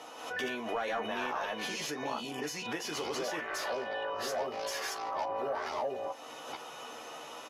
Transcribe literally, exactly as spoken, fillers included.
game right now. And he's in the this is a result.